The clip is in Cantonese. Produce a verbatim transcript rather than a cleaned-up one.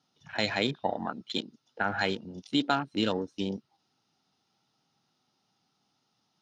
係喺何文田但係唔知巴士路線